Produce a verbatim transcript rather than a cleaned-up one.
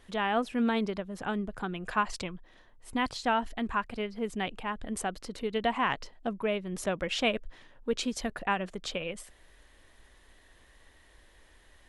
Giles, reminded of his unbecoming costume, snatched off and pocketed his nightcap and substituted a hat, of grave and sober shape, which he took out of the chaise.